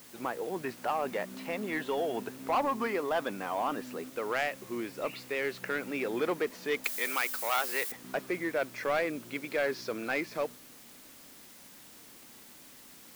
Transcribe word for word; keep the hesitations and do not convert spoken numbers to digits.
My oldest dog at ten years old, probably eleven now, honestly. The rat who is upstairs currently a little bit sick in my closet. I figured I'd try and give you guys some nice help